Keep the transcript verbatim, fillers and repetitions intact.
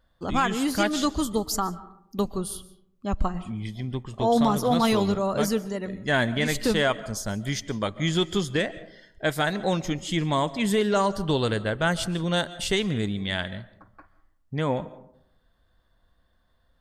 Pardon, yüz yirmi dokuz doksan dokuz yapar. yüz yirmi dokuz doksan olmaz, onay olur o. Bak, özür dilerim. Yani gene düştüm. Şey yaptın sen. Düştün bak. yüz otuz de efendim on üç on üç yirmi altı yüz elli altı dolar eder. Ben şimdi buna şey mi vereyim yani? Ne o?